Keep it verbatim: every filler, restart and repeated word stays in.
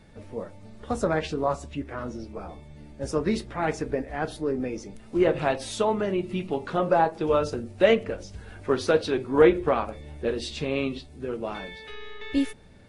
before. Plus, I've actually lost a few pounds as well. And so these products have been absolutely amazing. We have had so many people come back to us and thank us for such a great product that has changed their lives. Bef